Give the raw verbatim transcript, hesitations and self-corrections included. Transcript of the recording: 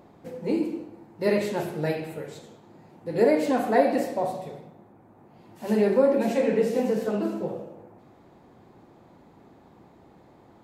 the direction of light first. The direction of light is positive, and then you are going to measure your distances from the pole.